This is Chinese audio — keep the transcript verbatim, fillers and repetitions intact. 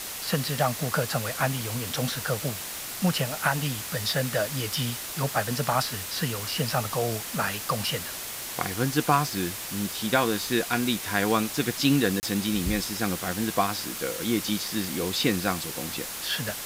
甚至让顾客成为安利永远忠实客户。目前安利本身的业绩有百分之八十是由线上的购物来贡献的。百分之八十，你提到的是安利台湾这个惊人的成绩里面，事实上有百分之八十的业绩是由线上所贡献。是的。